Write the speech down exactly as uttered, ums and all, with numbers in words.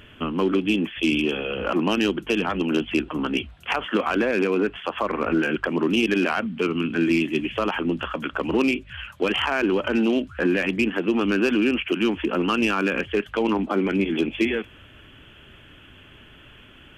مولودين في ألمانيا وبالتالي عندهم الجنسية الألمانية، حصلوا على جوازات السفر الكاميرونية للعب لصالح المنتخب الكاميروني. والحال وأنه اللاعبين هذوما ما زالوا ينشطوا اليوم في ألمانيا على أساس كونهم ألمانيين الجنسية.